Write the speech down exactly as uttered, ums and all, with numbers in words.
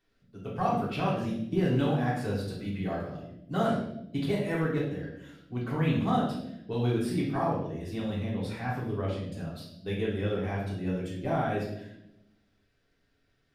The problem for Chubb is he, he has no access to B P R value. None. He can't ever get there. With Kareem Hunt, what we would see probably is he only handles half of the rushing attempts. They give the other half to the other two guys.